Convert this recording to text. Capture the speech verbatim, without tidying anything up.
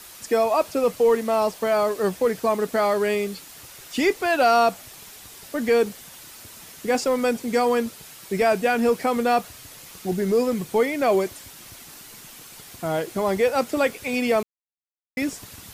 Let's go up to the forty miles per hour or forty kilometer per hour range. Keep it up. We're good. We got some momentum going. We got a downhill coming up. We'll be moving before you know it. All right, come on, get up to like eighty on these.